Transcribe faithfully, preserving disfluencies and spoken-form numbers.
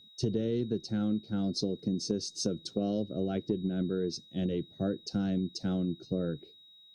Today, the town council consists of twelve elected members and a part-time town clerk.